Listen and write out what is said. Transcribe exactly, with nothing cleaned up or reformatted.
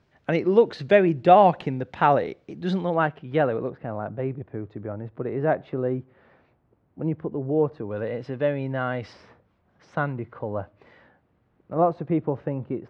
And it looks very dark in the palette. It doesn't look like a yellow. It looks kind of like baby poo, to be honest. But it is actually, when you put the water with it, it's a very nice sandy colour. Now, lots of people think it's